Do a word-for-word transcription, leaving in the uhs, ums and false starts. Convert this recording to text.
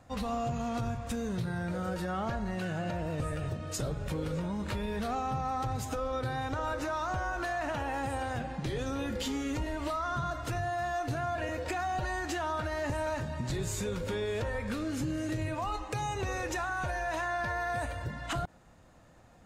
बात रहना जाने है, सपनों के रास्तों रहना जाने है, दिल की बातें धड़कन जाने है, जिस पे गुजरी वो दिल जाने है।